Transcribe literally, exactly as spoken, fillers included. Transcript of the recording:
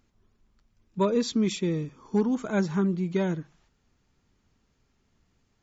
باعث میشه حروف از همدیگر